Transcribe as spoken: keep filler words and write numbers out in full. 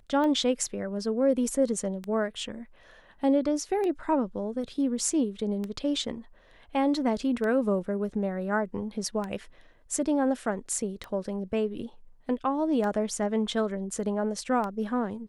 John Shakespeare was a worthy citizen of Warwickshire, and it is very probable that he received an invitation, and that he drove over with Mary Arden, his wife, sitting on the front seat holding the baby, and all the other seven children sitting on the straw behind.